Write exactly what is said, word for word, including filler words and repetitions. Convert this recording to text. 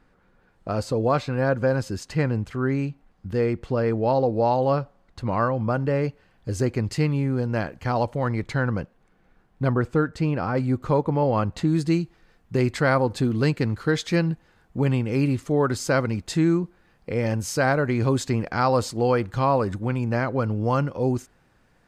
Uh, so Washington Adventist is ten and three. They play Walla Walla tomorrow, Monday, as they continue in that California tournament. Number thirteen, I U Kokomo on Tuesday. They traveled to Lincoln Christian, winning eighty-four to seventy-two. And Saturday hosting Alice Lloyd College, winning that one one oh.